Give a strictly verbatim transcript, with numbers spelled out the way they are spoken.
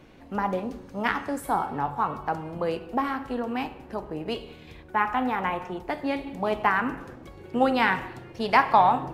mà đến ngã tư Sở nó khoảng tầm mười ba ki lô mét thưa quý vị. Và căn nhà này thì tất nhiên mười tám ngôi nhà thì đã có